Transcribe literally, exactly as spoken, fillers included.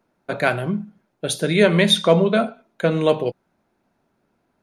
A cànem estaria més còmode que en la popa.